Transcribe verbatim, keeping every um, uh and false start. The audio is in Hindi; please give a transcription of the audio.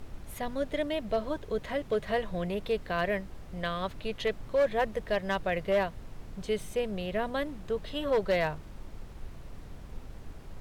समुद्र में बहुत उथल पुथल होने के कारण नाव की ट्रिप को रद्द करना पड़ गया, जिससे मेरा मन दुखी हो गया।